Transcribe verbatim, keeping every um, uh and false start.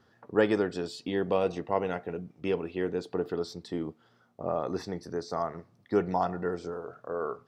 regular just earbuds, you're probably not going to be able to hear this, but if you're listening to uh, listening to this on good monitors or, or